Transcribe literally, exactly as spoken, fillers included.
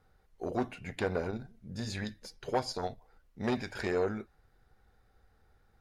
Route du Canal, dix-huit, trois cents Ménétréol